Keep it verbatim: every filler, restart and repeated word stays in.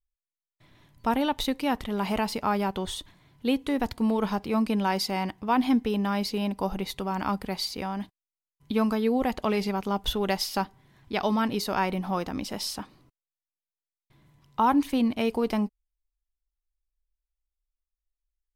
Parilla psykiatrilla heräsi ajatus, liittyivätkö murhat jonkinlaiseen vanhempiin naisiin kohdistuvaan aggressioon, jonka juuret olisivat lapsuudessa ja oman isoäidin hoitamisessa. Arnfinn ei kuitenkaan